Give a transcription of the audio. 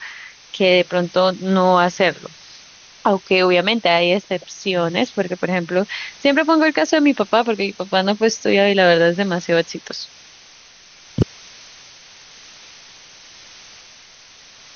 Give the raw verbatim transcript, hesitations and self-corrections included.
que de pronto no hacerlo. Aunque obviamente hay excepciones, porque por ejemplo, siempre pongo el caso de mi papá, porque mi papá no fue estudiado y la verdad es demasiado exitoso.